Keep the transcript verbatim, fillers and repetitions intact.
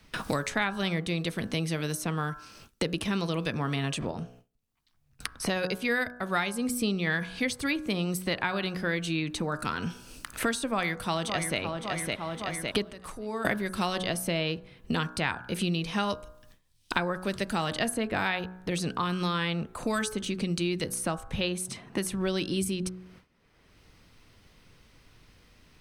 or traveling or doing different things over the summer that become a little bit more manageable. So if you're a rising senior, here's three things that I would encourage you to work on. First of all, your college oh, essay. Your college oh, essay. Your college essay. Get the core of your college essay knocked out. If you need help, I work with the college essay guy. There's an online course that you can do that's self-paced, that's really easy to